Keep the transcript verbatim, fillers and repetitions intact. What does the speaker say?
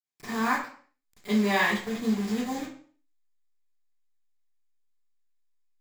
Tag in der entsprechenden Dosierung